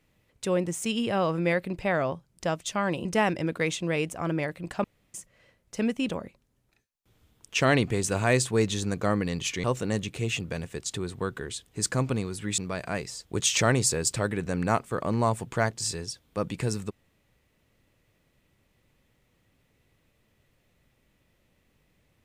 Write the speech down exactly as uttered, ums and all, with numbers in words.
Joined the C E O of American Apparel, Dov Charney, condemn immigration raids on American companies. Timothy Dory. Charney pays the highest wages in the garment industry, health and education benefits to his workers. His company was recently by ICE, which Charney says targeted them not for unlawful practices, but because of the